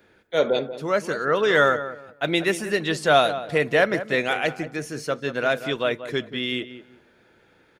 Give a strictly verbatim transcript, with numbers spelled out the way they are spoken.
Yeah, Ben. To what I said earlier, I mean, this isn't just a pandemic thing. I think this is something that I feel like could be